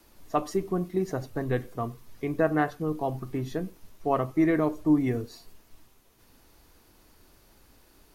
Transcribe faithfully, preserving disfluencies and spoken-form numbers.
Subsequently suspended from international competition for a period of two years.